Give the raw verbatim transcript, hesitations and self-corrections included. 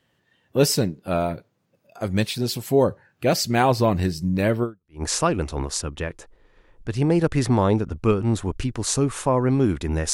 Listen, uh, I've mentioned this before. Gus Malzahn has never been silent on the subject, but he made up his mind that the Burtons were people so far removed in their